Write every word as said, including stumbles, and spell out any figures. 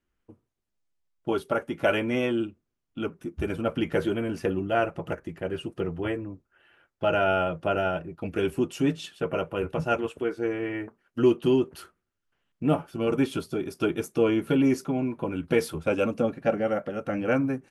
Puedes practicar en él, lo- t- tenés una aplicación en el celular para practicar, es súper bueno. Para, para, eh, compré el Foot Switch, o sea, para poder pasarlos, pues, eh, Bluetooth. No, es mejor dicho, estoy, estoy, estoy feliz con, con el peso, o sea, ya no tengo que cargar la pera tan grande.